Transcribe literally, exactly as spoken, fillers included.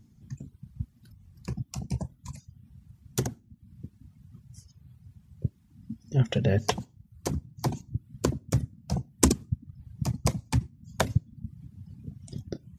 After that,